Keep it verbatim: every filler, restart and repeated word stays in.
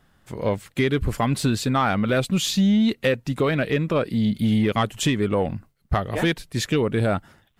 at gætte på fremtidige scenarier, men lad os nu sige, at de går ind og ændrer i, i radio-tv-loven, paragraf ja. et, de skriver det her.